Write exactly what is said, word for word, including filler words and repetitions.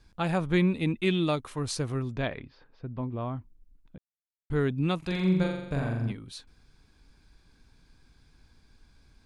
I have been in ill luck for several days, said Danglars. I heard nothing but bad news.